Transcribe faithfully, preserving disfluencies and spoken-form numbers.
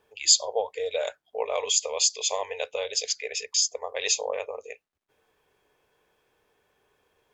mingis avokeele hoolealuste vastu saamine tõeliseks kirsiks tema välisooajatordil.